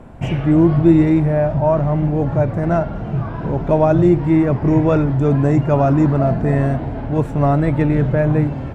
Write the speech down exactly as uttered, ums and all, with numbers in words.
Institute भी यही है। और हम वो कहते हैं ना, वो कवाली की अप्रूवल जो नई कवाली बनाते हैं वो सुनाने के लिए पहले ही